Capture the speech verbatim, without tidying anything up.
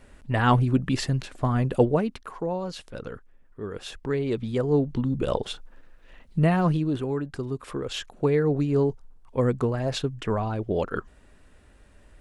Now he would be sent to find a white crow's feather or a spray of yellow bluebells. Now he was ordered to look for a square wheel or a glass of dry water.